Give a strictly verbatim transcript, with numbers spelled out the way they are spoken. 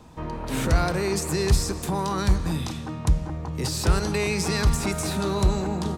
Friday's disappointment, yeah, Sunday's empty too.